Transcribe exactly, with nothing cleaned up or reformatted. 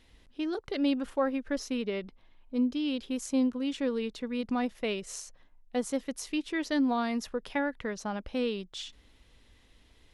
He looked at me before he proceeded. Indeed, he seemed leisurely to read my face, as if its features and lines were characters on a page.